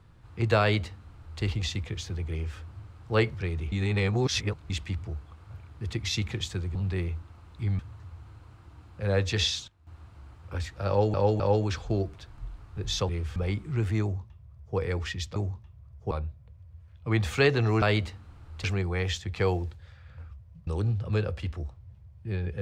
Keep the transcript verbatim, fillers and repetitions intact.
He died taking secrets to the grave. Like Brady, he then emotional these people. They took secrets to the grave. And I just, I, I, I always hoped that somebody might reveal what else is still on. I mean, Fred and Rose died, Tisbury West, who killed a known amount of people. You know,